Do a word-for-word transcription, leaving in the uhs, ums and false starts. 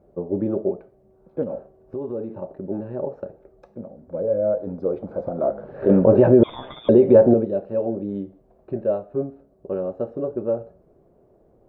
Rubinrot. Genau. So soll die Farbgebung nachher auch sein. Genau, weil er ja in solchen Fässern lag. Und wir haben überlegt, wir hatten nämlich Erklärungen wie Kinter fünf oder was hast du noch gesagt?